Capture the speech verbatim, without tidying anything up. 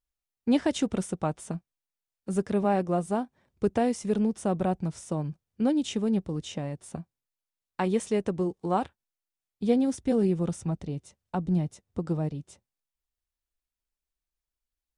Не хочу просыпаться. Закрывая глаза, пытаюсь вернуться обратно в сон, но ничего не получается. А если это был Лар? Я не успела его рассмотреть, обнять, поговорить.